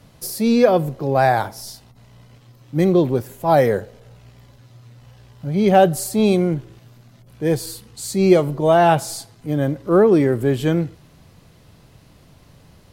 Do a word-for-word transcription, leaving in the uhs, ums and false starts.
sea of glass mingled with fire. He had seen this sea of glass in an earlier vision,